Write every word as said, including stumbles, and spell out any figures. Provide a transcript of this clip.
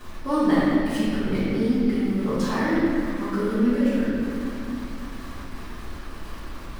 Well then, if you permit me, getting a little tired, I'll go to my bedroom.